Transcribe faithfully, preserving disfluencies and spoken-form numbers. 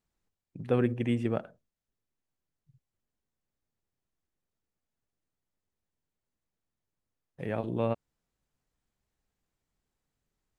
الدوري الانجليزي بقى. يلا.